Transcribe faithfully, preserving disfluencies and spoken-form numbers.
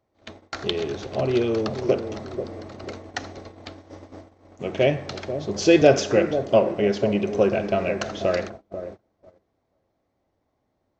is audio clip. Okay, so let's save that script. Oh, I guess we need to play that down there. Sorry.